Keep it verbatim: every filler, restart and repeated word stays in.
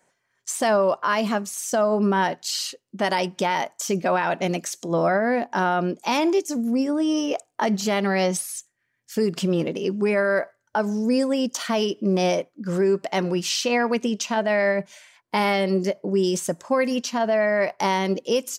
So I have so much that I get to go out and explore. Um, and it's really a generous food community. We're a really tight-knit group, and we share with each other and we support each other. And it's